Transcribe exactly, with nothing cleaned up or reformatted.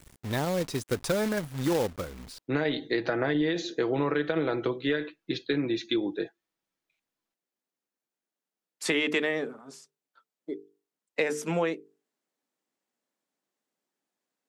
Now it is the turn of your bones. Nahi eta nahi ez, egun horretan lantokiak ixten dizkigute. Sí, tiene... Es muy...